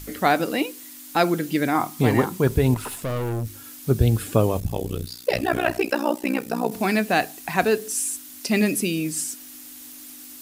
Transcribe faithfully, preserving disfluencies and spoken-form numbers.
privately, I would have given up. Yeah, we're, we're being faux, we're being faux upholders. Yeah, no, but I think the whole thing, the whole point of that, habits, tendencies,